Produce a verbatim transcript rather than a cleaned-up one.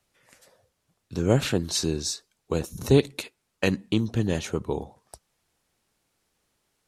The references were thick and impenetrable.